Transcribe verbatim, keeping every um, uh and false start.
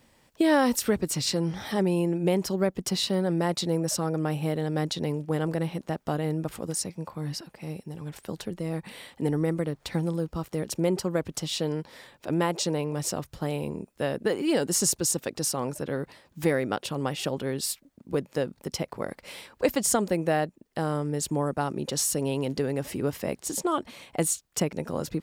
Yeah, it's repetition. I mean, mental repetition, imagining the song in my head and imagining when I'm going to hit that button before the second chorus. Okay, and then I'm going to filter there and then remember to turn the loop off there. It's mental repetition of imagining myself playing the, the you know, this is specific to songs that are very much on my shoulders with the, the tech work. If it's something that um, is more about me just singing and doing a few effects, it's not as technical as people